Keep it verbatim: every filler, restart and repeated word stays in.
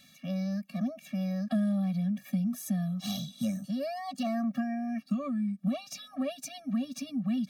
through, coming through. Oh, I don't think so. Hey, you. You jumper. Sorry. Waiting, waiting, waiting, waiting.